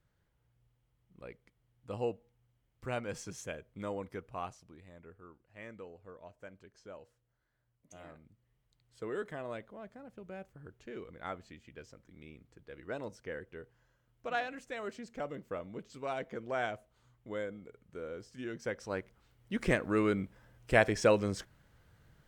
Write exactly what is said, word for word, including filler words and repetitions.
Like, the whole premise is that no one could possibly handle her handle her authentic self. Yeah. Um, so we were kind of like, well, I kind of feel bad for her too. I mean, obviously she does something mean to Debbie Reynolds' character, but I understand where she's coming from, which is why I can laugh when the studio exec's like, you can't ruin Kathy Selden's